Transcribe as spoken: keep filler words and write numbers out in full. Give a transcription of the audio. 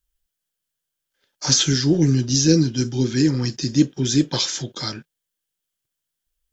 À ce jour, une dizaine de brevets ont été déposés par Focal.